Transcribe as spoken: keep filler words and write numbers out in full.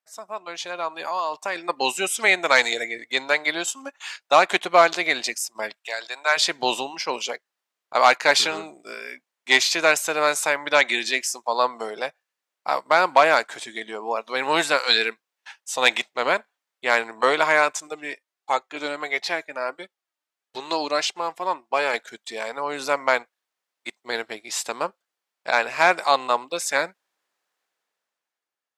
falan böyle şeyler anlıyor. Ama altı aylığında bozuyorsun ve yeniden aynı yere gel yeniden geliyorsun ve daha kötü bir halde geleceksin belki. Geldiğinde her şey bozulmuş olacak. Abi Hı hı. arkadaşların e, geçtiği derslere ben sen bir daha gireceksin falan böyle. Abi ben bayağı kötü geliyor bu arada. Benim o yüzden önerim sana gitmemen. Yani böyle hayatında bir farklı döneme geçerken abi bununla uğraşman falan bayağı kötü yani. O yüzden ben gitmeni pek istemem. Yani her anlamda sen